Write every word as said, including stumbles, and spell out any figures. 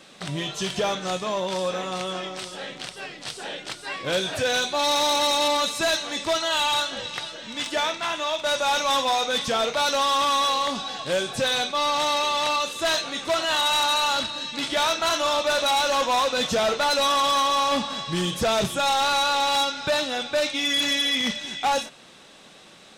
هیچ کم ندارم، التماست میکنم میگم منو ببر آقا به کربلا، التماست میکنم میگم منو ببر آقا به کربلا، میترسم بهم بگی از